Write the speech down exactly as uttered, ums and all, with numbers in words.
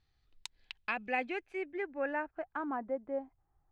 Abladzoti blibo la ƒe amadede